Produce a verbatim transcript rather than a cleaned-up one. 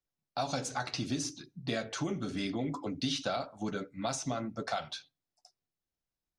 Auch als Aktivist der Turnbewegung und Dichter wurde Maßmann bekannt.